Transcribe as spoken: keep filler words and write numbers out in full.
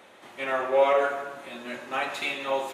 in our water in nineteen oh